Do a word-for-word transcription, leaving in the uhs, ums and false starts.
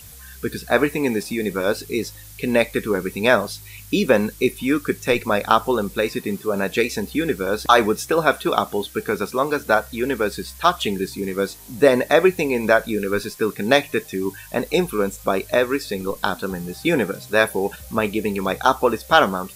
because everything in this universe is connected to everything else. Even if you could take my apple and place it into an adjacent universe, I would still have two apples, because as long as that universe is touching this universe, then everything in that universe is still connected to and influenced by every single atom in this universe. Therefore, my giving you my apple is paramount.